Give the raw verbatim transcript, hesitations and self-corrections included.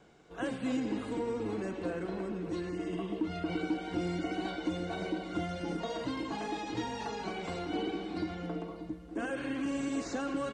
از این خونه پروندی درویشم و